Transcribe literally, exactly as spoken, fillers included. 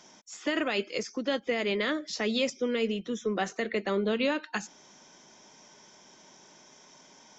Zerbait ezkutatzearena saihestu nahi dituzun bazterketa ondorioak azaltzen dira.